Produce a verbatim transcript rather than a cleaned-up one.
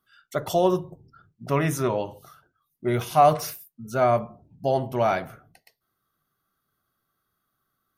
The cold drizzle will hurt the bond drive.